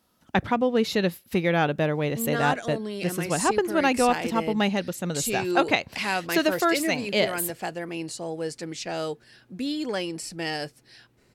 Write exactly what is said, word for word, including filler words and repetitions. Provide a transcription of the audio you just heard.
I probably should have figured out a better way to say Not that. But this is what happens when I go off the top of my head with some of the stuff. Okay. Have my so the first, first interview thing here is on the Feather Mane Soul Wisdom Show be Lane Smith.